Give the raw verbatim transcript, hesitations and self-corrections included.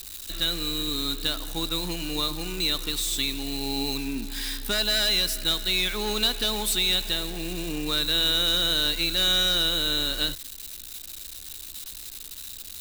تأخذهم وهم يخصمون فلا يستطيعون توصية ولا إلى